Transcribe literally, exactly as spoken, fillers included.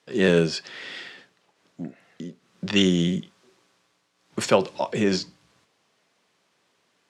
is the felt his